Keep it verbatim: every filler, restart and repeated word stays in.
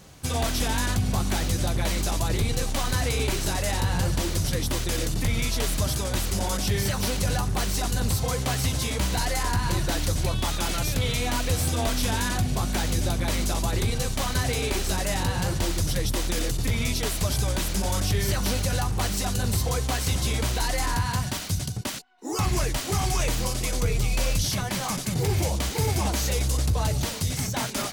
Точат, пока не догорит аварийных фонарей заря. Мы будем жечь тут электричество, что из мочи, всем жителям подземным свой позитив даря. И до тех пор, пока нас не обесточат, пока не догорит аварийных фонарей заря. Мы будем жечь тут электричество, что из мочи, всем жителям подземным свой позитив даря. Run away, run away from the radiation. Move on, move on, say goodbye to the sun.